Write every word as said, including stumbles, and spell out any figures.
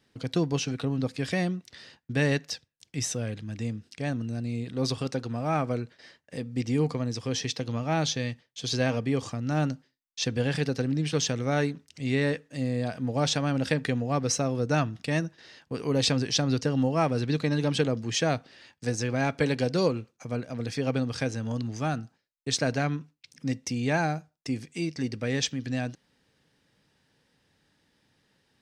כתוב בושו וקלמו דרככם בית ישראל, מדהים, כן, אני לא זוכר את הגמרא, אבל בדיוק, אבל אני זוכר שיש את הגמרא, שזה היה רבי יוחנן, שברך את התלמידים שלו, שהלוואי יהיה מורה שמיים עליכם כמורה בשר ודם, כן? אולי שם, שם זה יותר מורה, אבל זה בדיוק העניין גם של הבושה, וזה היה פלא גדול, אבל, אבל לפי רבנו בחייא זה מאוד מובן. יש לאדם נטייה טבעית להתבייש מבני אדם.